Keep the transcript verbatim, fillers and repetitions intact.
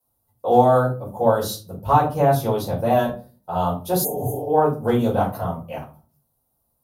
Or, of course, the podcast, you always have that, um, just or radio dot com app.